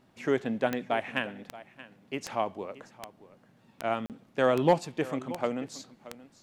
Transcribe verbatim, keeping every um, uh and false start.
through it and done it by hand, it's hard work. Um, there are a lot of different components.